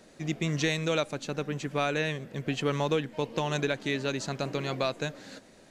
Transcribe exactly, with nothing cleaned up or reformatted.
dipingendo la facciata principale, in principal modo il portone della chiesa di Sant'Antonio Abate.